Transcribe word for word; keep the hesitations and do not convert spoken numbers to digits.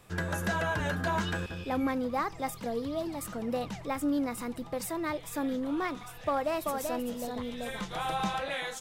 La humanidad las prohíbe y las condena. Las minas antipersonal son inhumanas, por eso, por son, eso ilegales. son ilegales.